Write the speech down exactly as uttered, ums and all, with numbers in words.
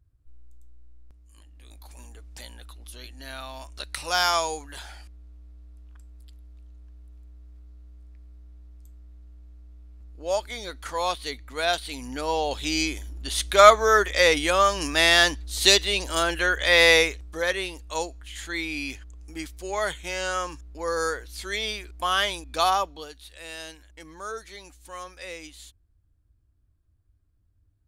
I'm doing Queen of Pentacles right now. The Cloud. Walking across a grassy knoll, he discovered a young man sitting under a spreading oak tree. Before him were three fine goblets, and emerging from a